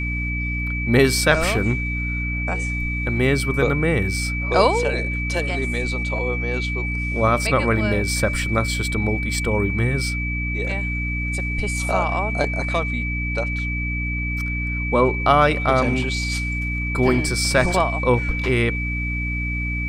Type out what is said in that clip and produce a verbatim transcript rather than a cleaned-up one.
Mazeception? Oh. A maze within but, a maze. Well, oh! Technically, technically a maze on top of a maze, but... Well, that's Make not really mazeception, that's just a multi-story maze. Yeah. yeah. It's a piss fart. Uh, I, I can't be that... Well, I am going to set what? up a